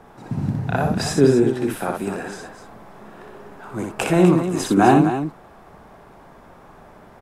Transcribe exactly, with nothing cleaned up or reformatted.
Absolutely fabulous. We came with this man